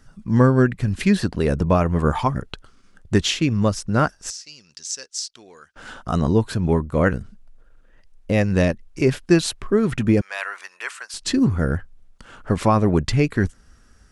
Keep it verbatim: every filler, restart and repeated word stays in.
murmured confusedly at the bottom of her heart that she must not seem to set store on the Luxembourg garden, and that if this proved to be a matter of indifference to her, her father would take her